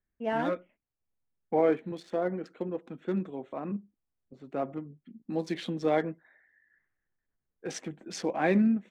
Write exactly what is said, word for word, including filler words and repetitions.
Ja, Ja, boah, ich muss sagen, es kommt auf den Film drauf an. Also da b- muss ich schon sagen, es gibt so einen